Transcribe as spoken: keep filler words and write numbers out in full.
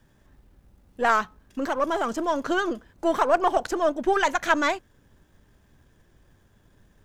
ล่ะมึงขับรถมาสองชั่วโมงครึ่งกูขับรถมาหกชั่วโมงกูพูดอะไรสักคำไหม